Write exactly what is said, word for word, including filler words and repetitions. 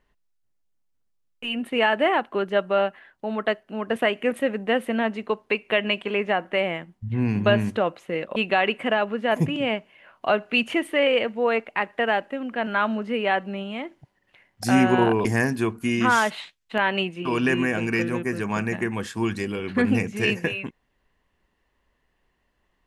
Scene से याद है आपको, जब अ, वो मोटर मोटरसाइकिल से विद्या सिन्हा जी को पिक करने के लिए जाते हैं हम्म बस हम्म। स्टॉप से, की गाड़ी खराब हो जाती है और पीछे से वो एक एक्टर आते हैं, उनका नाम मुझे याद नहीं है। जी वो आ, हैं जो कि हाँ, शानी जी, शोले जी में बिल्कुल अंग्रेजों के बिल्कुल जमाने के पहचान। मशहूर जेलर बने थे। जी जी।